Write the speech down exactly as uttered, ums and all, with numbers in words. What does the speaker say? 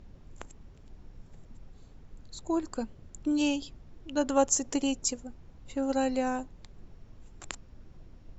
сколько дней до двадцать третьего февраля